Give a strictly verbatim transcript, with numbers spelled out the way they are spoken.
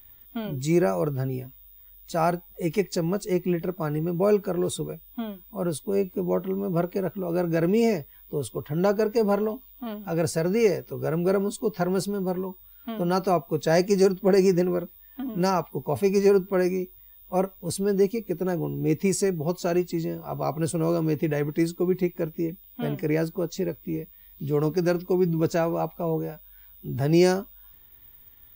जीरा और धनिया चार एक एक चम्मच एक लीटर पानी में बॉईल कर लो सुबह और उसको एक बोतल में भर के रख लो। अगर गर्मी है तो उसको ठंडा करके भर लो, अगर सर्दी है तो गरम गरम उसको थर्मस में भर लो। तो ना तो आपको चाय की जरूरत पड़ेगी दिन भर, ना आपको कॉफी की जरूरत पड़ेगी। और उसमें देखिए कितना गुण, मेथी से बहुत सारी चीजें, अब आपने सुना होगा मेथी डायबिटीज को भी ठीक करती है, पैनक्रियाज को अच्छी रखती है, जोड़ों के दर्द को भी बचाव आपका हो गया। धनिया